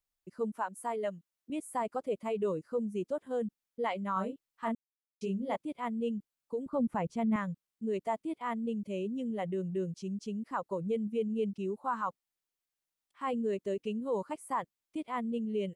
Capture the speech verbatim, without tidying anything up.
không phạm sai lầm, biết sai có thể thay đổi không gì tốt hơn, lại nói, hắn chính là Tiết An Ninh, cũng không phải cha nàng, người ta Tiết An Ninh thế nhưng là đường đường chính chính khảo cổ nhân viên nghiên cứu khoa học. Hai người tới Kính Hồ khách sạn, Tiết An Ninh liền